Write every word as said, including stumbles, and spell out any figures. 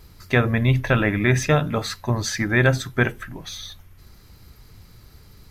que administra la Iglesia los considera superfluos.